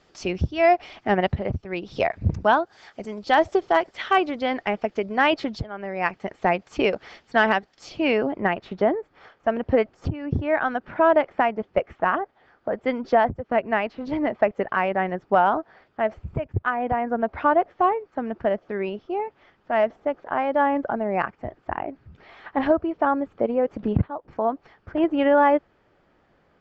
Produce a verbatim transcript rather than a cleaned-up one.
two here, and I'm going to put a three here. Well, I didn't just affect hydrogen, I affected nitrogen on the reactant side too. So now I have two nitrogens. So I'm going to put a two here on the product side to fix that. Well, it didn't just affect nitrogen, it affected iodine as well. I have six iodines on the product side, so I'm going to put a three here. So I have six iodines on the reactant side. I hope you found this video to be helpful. Please utilize